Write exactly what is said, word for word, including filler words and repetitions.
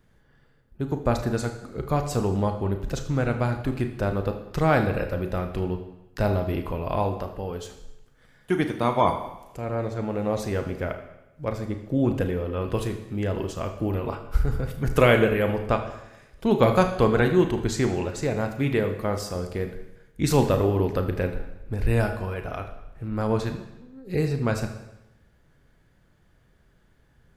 Nyt kun päästiin tässä katselun makuun, niin pitäisikö meidän vähän tykittää noita trailereita, mitä on tullut tällä viikolla alta pois? Tykitetään vaan. Tämä on aina semmoinen asia, mikä varsinkin kuuntelijoille on tosi mieluisaa kuunnella traileria, mutta tulkaa katsoa meidän YouTube-sivulle. Siellä näet videon kanssa oikein isolta ruudulta, miten me reagoidaan. Mä voisin ensimmäisen